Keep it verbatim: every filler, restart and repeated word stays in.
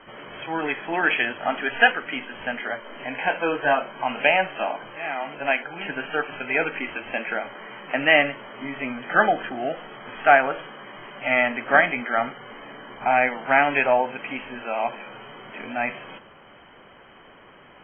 swirly flourishes onto a separate piece of Sintra and cut those out on the bandsaw. Down, then I go to the surface of the other piece of Sintra, and then using the Dremel tool, the stylus, and the grinding drum, I rounded all of the pieces off to a nice